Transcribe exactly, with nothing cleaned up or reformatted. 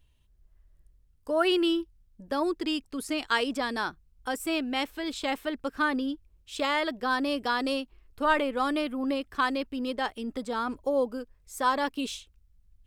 कोई निं द'ऊं तरीक तुसें आई जाना असें मैह्‌फिल शैह्‌फिल भखानी शैल गाने गाने थुआढ़े रौह्‌ने रूह्‌ने खाने पीने दा इंतजाम होग सारा किश